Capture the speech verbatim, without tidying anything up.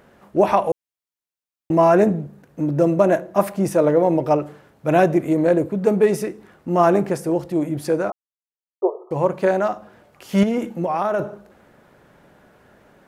waxa maalin dambana afkiisa lagama maqal banaadir iyo meel ku dambeysay maalin kasta waqti uu iibsada hor keena kii mucaarad